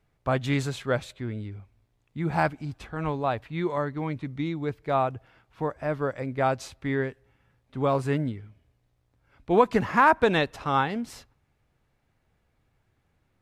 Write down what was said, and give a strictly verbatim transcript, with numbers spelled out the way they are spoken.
by Jesus rescuing you. You have eternal life. You are going to be with God forever, and God's Spirit dwells in you. But what can happen at times